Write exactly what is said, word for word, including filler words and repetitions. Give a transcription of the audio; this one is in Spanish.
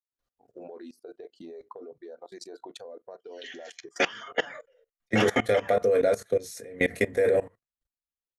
humoristas de aquí de Colombia. No sé si has escuchado al Pato Velázquez. Sí, lo he escuchado Pato Velasco, Emir Quintero.